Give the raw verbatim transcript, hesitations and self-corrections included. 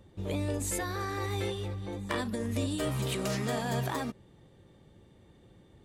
Inside, I believe your love. I